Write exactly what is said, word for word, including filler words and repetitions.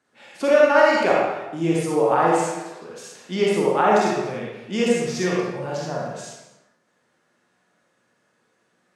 それは何か？イエスを愛すことです。イエスを愛することに、イエスに知るのと同じなんです。